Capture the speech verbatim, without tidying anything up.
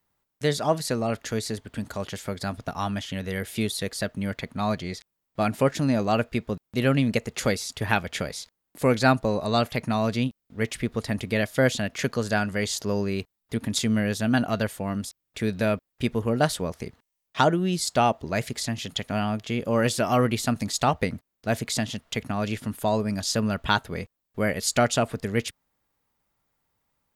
There's obviously a lot of choices between cultures. For example, the Amish, you know, they refuse to accept newer technologies. But unfortunately, a lot of people, they don't even get the choice to have a choice. For example, a lot of technology, rich people tend to get it first, and it trickles down very slowly through consumerism and other forms to the people who are less wealthy. How do we stop life extension technology, or is there already something stopping life extension technology from following a similar pathway where it starts off with the rich